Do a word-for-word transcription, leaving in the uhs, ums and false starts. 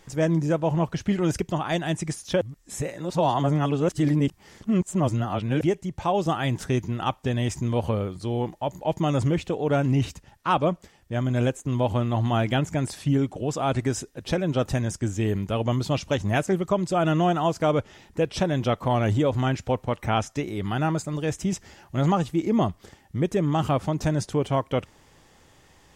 Es werden in dieser Woche noch gespielt und es gibt noch ein einziges Chat. Wird die Pause eintreten ab der nächsten Woche, so ob, ob man das möchte oder nicht. Aber wir haben in der letzten Woche nochmal ganz, ganz viel großartiges Challenger-Tennis gesehen. Darüber müssen wir sprechen. Herzlich willkommen zu einer neuen Ausgabe der Challenger Corner hier auf meinsportpodcast punkt de. Mein Name ist Andreas Thies und das mache ich wie immer mit dem Macher von tennis tour talk punkt com.